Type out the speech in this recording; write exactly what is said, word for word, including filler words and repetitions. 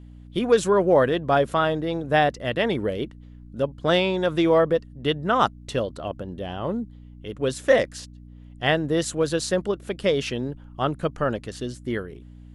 He was rewarded by finding that, at any rate, the plane of the orbit did not tilt up and down. It was fixed, and this was a simplification on Copernicus's theory.